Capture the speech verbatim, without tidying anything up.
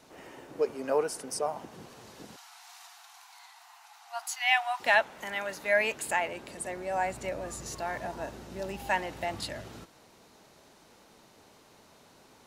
what you noticed and saw. Well, today I woke up and I was very excited because I realized it was the start of a really fun adventure.